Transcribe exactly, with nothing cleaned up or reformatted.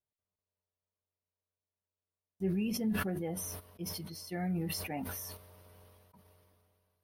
The reason for this is to discern your strengths.